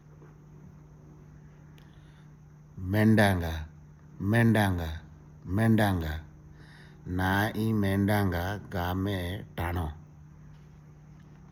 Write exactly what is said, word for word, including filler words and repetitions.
Mendanga, Mendanga, Mendanga. Na i Mendanga game tano.